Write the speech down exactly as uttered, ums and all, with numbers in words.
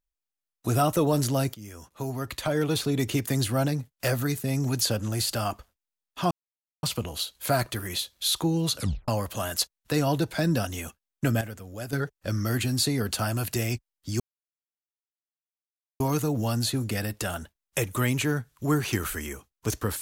Without the ones like you, who work tirelessly to keep things running, everything would suddenly stop. Hospitals, factories, schools, and power plants, they all depend on you. No matter the weather, emergency, or time of day, you're the ones who get it done. At Grainger, we're here for you with professional